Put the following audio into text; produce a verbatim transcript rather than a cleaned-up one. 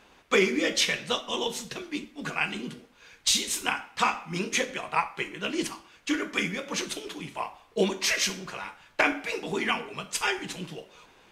北约谴责俄罗斯吞并乌克兰领土。其次呢，他明确表达北约的立场，就是北约不是冲突一方，我们支持乌克兰，但并不会让我们参与冲突。